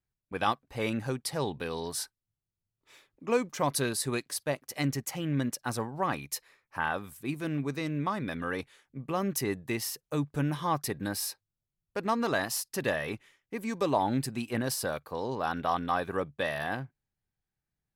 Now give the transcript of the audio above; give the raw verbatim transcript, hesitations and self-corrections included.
without paying hotel bills. Globetrotters who expect entertainment as a right have, even within my memory, blunted this open-heartedness. But nonetheless, today, if you belong to the inner circle and are neither a bear